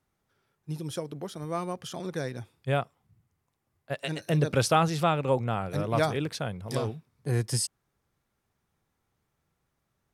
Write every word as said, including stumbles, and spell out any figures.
Niet om mezelf te borsten, maar waren wel persoonlijkheden. Ja. En, en, en, en de dat, prestaties waren er ook naar. En, laten ja. we eerlijk zijn. Hallo. Ja. Het is